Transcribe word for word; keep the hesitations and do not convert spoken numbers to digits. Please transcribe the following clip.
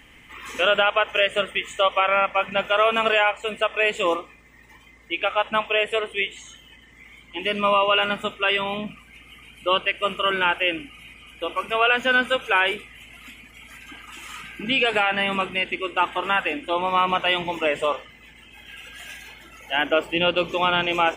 Pero dapat pressure switch to para pag nagkaroon ng reaction sa pressure, ikakat ng pressure switch and then mawawala ng supply yung Dotec control natin. So pag nawalan siya ng supply, hindi gagana yung magnetic contactor natin. So mamamatay yung compressor. Yan, tapos dinudugtungan na ni Master.